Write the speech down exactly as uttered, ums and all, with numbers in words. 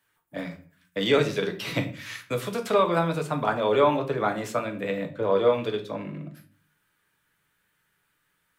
예. 예 이어지죠 이렇게. 그래서 푸드트럭을 하면서 참 많이 어려운 것들이 많이 있었는데 그 어려움들을 좀